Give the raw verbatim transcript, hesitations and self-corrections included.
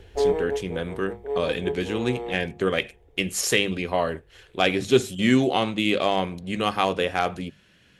thirteen member uh, individually, and they're like insanely hard. Like it's just you on the um, you know how they have the